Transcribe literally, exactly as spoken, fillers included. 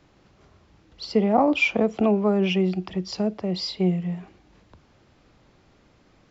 сериал шеф новая жизнь тридцатая серия